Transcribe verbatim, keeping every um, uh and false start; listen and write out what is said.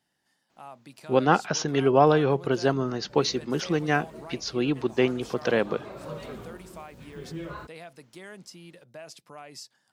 Вона асимілювала його приземлений спосіб мислення під свої буденні потреби.